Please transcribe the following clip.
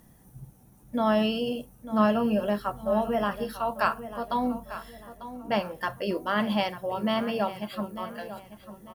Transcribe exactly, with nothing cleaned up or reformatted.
น้อย น้อยลงเยอะเลยค่ะ เพราะว่าเวลาที่เข้ากะก็ต้องแบ่งกลับไปอยู่บ้านแทน เพราะว่าแม่ไม่ยอมให้ทำตอนกลางคืน